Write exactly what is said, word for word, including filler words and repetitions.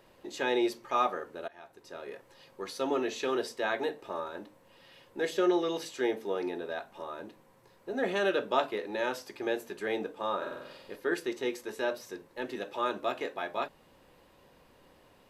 Chinese proverb that I have to tell you, where someone is shown a stagnant pond, and they're shown a little stream flowing into that pond. Then they're handed a bucket and asked to commence to drain the pond. At first they take the steps to empty the pond bucket by bucket.